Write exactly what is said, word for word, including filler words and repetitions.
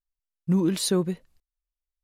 Nudelsuppe.